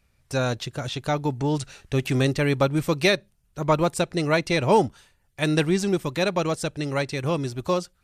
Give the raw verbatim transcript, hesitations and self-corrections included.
uh, Chicago Bulls documentary, but we forget about what's happening right here at home. And the reason we forget about what's happening right here at home is because